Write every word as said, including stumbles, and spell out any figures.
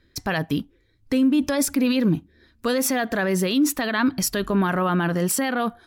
para ti. Te invito a escribirme. Puede ser a través de Instagram, estoy como arroba Mar del Cerro,